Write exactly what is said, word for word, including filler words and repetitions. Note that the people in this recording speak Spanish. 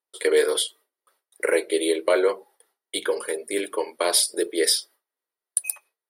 quevedos, requerí el palo y con gentil compás de pies